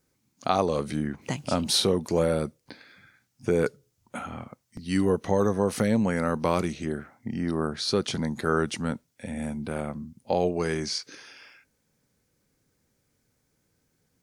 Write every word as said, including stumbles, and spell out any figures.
I love you. Thank you. I'm so glad that uh, you are part of our family and our body here. You are such an encouragement and um, always